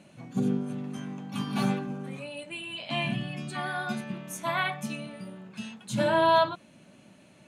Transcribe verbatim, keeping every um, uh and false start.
May the angels protect you. Trouble